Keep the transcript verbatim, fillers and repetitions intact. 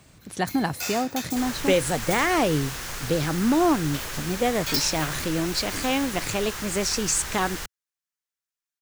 הצלחנו להפתיע אותך עם משהו? בוודאי, בהמון. תמיד ידעתי שהארכיון שלכם, וחלק מזה שהסכמת